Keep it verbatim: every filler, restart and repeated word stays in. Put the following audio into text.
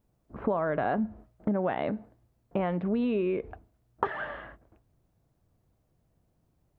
Florida in a way. And we